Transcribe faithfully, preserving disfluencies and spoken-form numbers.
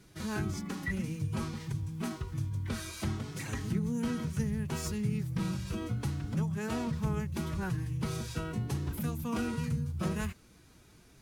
past the pain. How you were there to save me, know how hard you tried. I fell for you, but I